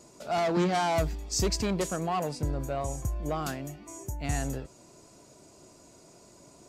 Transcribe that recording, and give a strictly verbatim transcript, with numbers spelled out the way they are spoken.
Uh, we have sixteen different models in the Bell line, and